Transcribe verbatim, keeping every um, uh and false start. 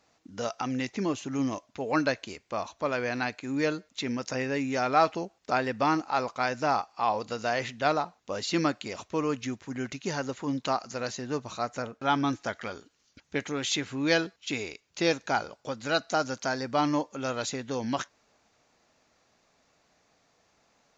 د امنیتي مسؤلینو په غونډه کې په خپل وینا کې ویل چې متحده ایالاتو طالبان القاعده او د داعش ډله په سیمه کې خپل جیوپولیټیکي هدفونو ته د رسیدو په خاطر رامنځته کړل. پټروشیف ویل چې تیر کال قدرت ته د طالبانو له رسیدو مخ